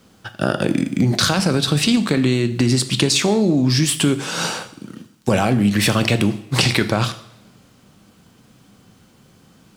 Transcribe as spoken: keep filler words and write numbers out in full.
une trace à votre fille, ou qu'elle ait des explications, ou juste euh, voilà, lui, lui faire un cadeau quelque part?